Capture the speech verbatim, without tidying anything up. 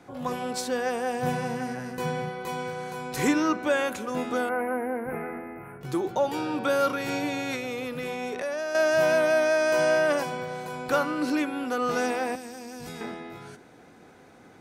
Mangche Tilpek luber Du omberini e Kan lim na le